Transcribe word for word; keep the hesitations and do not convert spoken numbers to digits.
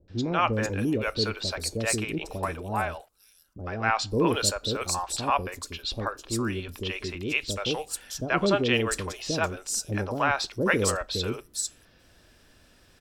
There's not been a new episode of Second Decade in quite a while. My last bonus episode, Off Topic, which is part three of the Jake's eighty-eight special, that was on January twenty-seventh, and the last regular episode